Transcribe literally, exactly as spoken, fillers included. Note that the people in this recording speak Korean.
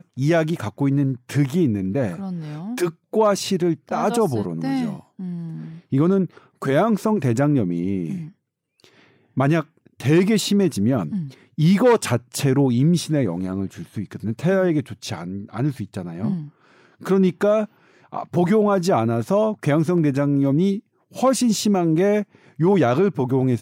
이야기 갖고 있는 득이 있는데 그렇네요. 득과 실을 따져보는 거죠. 음. 이거는 궤양성 대장염이 음. 만약 되게 심해지면 음. 이거 자체로 임신에 영향을 줄 수 있거든요. 태아에게 좋지 않, 않을 수 있잖아요. 음. 그러니까 복용하지 않아서 궤양성 대장염이 훨씬 심한 게 요 약을 복용했을